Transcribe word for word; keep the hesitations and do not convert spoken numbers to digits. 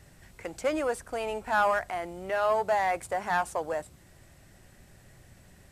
continuous cleaning power, and no bags to hassle with.